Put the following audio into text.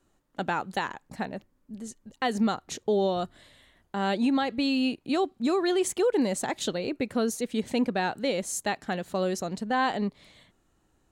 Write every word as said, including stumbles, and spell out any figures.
about that kind of this, as much, or uh, you might be you're you're really skilled in this actually, because if you think about this, that kind of follows onto that, and